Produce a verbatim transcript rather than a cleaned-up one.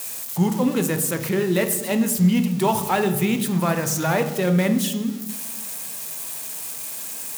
gut umgesetzter Kill, letzten Endes mir die doch alle wehtun, weil das Leid der Menschen